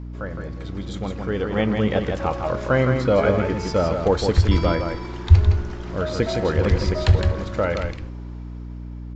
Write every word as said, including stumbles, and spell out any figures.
frame it because we just want to create it randomly at the top of our frame. So I think it's uh, four sixty by, or six forty, I think it's six forty. Let's try it.